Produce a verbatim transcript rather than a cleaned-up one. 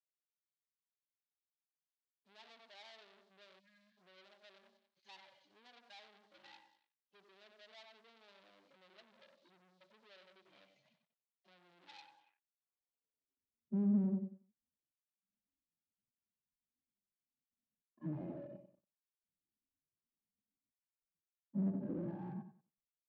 Una ropa de, de, de una sola, o sea, una ropa de un sola, que tiene el pelo así como en el hombro, y un poquito de diferencia. Mm-hmm.